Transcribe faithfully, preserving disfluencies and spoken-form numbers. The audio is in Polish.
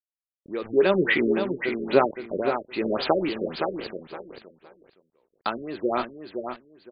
Odbieramy się za rację na sali, a nie za